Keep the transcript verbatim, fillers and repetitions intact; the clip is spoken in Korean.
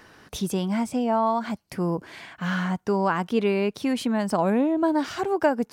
디제잉 하세요. 하투. 아, 또 아기를 키우시면서 얼마나 하루가 그쵸?